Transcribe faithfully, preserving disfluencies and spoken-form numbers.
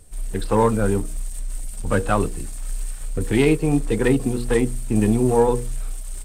extraordinary vitality. We're creating a great new state in the new world